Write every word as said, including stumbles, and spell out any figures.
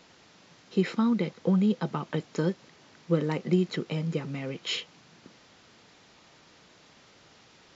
he found that only about a third were likely to end their marriage